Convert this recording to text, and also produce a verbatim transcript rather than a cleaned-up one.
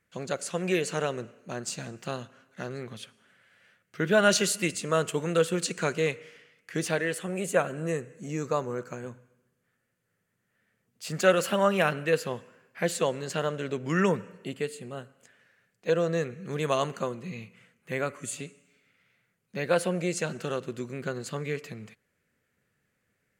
정작 섬길 사람은 많지 않다라는 거죠. 불편하실 수도 있지만 조금 더 솔직하게 그 자리를 섬기지 않는 이유가 뭘까요? 진짜로 상황이 안 돼서 할 수 없는 사람들도 물론 있겠지만 때로는 우리 마음 가운데 내가 굳이 내가 섬기지 않더라도 누군가는 섬길 텐데,